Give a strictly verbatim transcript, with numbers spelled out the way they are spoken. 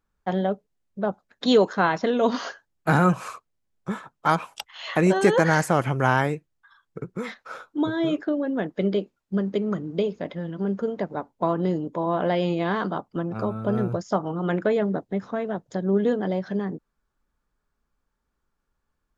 ฉันแล้วแบบเกี่ยวขาฉันลง อ้าวอ้าวอัน นี้เจตนาเออ สอดทำร้าย ไม่คือมันเหมือนเป็นเด็กมันเป็นเหมือนเด็กอะเธอแล้วมันเพิ่งแต่แบบปหนึ่งปอะไรอย่างเงี้ยแบบมันอ่ก็ปหนึ่งปาสองอะมันก็ยังแบบไม่ค่อยแบบจะรู้เรื่องอะไรขนาด